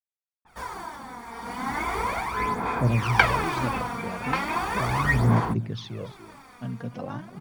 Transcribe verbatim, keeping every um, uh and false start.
Per als usuaris de BlackBerry, tenim una aplicació en català